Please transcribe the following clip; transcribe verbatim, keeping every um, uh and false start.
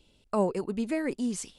Oh, it would be very easy.